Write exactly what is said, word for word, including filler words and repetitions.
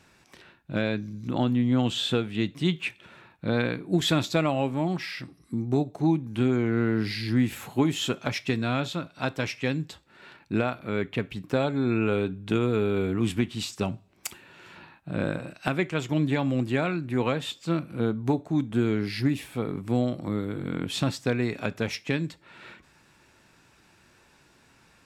euh, en Union soviétique, euh, où s'installent en revanche beaucoup de juifs russes ashkénazes à Tachkent, la euh, capitale de euh, l'Ouzbékistan. Euh, avec la Seconde Guerre mondiale, du reste, euh, beaucoup de juifs vont euh, s'installer à Tachkent.